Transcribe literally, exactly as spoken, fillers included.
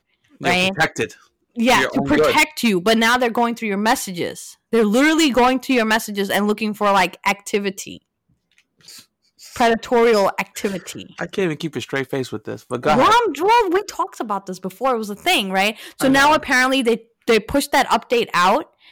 right? You're protected. Yeah, to protect good. you. But now they're going through your messages. They're literally going through your messages and looking for like activity. Predatorial activity. I can't even keep a straight face with this. But go ahead. Well, we talked about this before. It was a thing, right? So now apparently they, they pushed that update out